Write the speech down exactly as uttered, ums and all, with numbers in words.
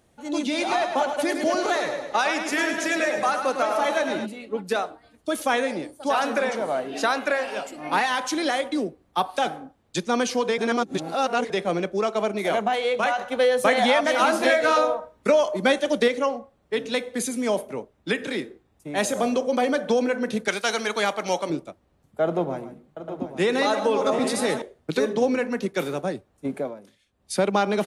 तो यही फिर बोल रहे हैं आई चिल चिल एक बात बता, फायदा नहीं, रुक जा, कोई फायदा ही नहीं है, शांत रहे भाई, शांत रहे। आई एक्चुअली लाइक यू अब तक जितना मैं शो देखने में देखा, मैंने पूरा कवर नहीं किया भाई, एक बात की वजह से ये मैं ब्रो मैं तेरे को देख रहा हूँ, it like pieces me of bro, literally. ऐसे बंदों को भाई मैं दो मिनट में ठीक कर देता अगर मेरे को यहाँ पर मौका मिलता। कर दो भाई, कर दो दे नहीं बोल रहा पीछे से, मैं तो दो मिनट में ठीक कर देता भाई। ठीक है भाई। सर मारने का